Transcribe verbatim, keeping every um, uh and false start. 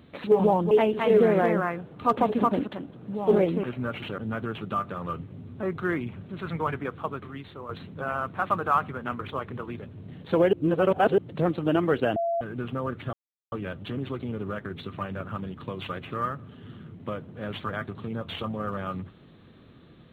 one eight zero. Participant three. Isn't necessary, and neither is the doc download. I agree. This isn't going to be a public resource. Uh, pass on the document number so I can delete it. So where does that pass in terms of the numbers then? Uh, there's no way to tell yet. Jamie's looking into the records to find out how many closed sites there are. But as for active cleanup, somewhere around